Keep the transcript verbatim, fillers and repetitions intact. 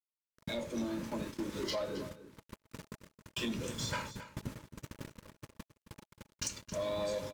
After nine twenty-two, divided kingdoms. Uh,